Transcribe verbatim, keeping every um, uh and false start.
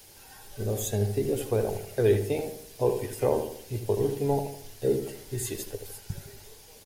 Los sencillos fueron "Everything", "All Is Through" y por último "Eight Sisters".